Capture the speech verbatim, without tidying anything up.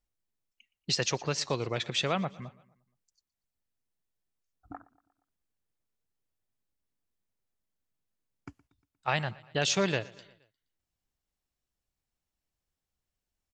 İşte çok klasik olur. Başka bir şey var mı aklına? Aynen. Ya şöyle.